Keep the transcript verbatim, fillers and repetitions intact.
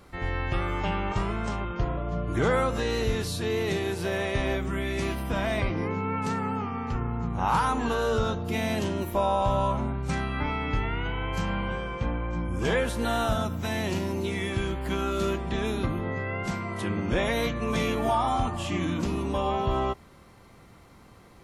Girl, this is everything I'm looking for. There's nothing you could do to make me want you more.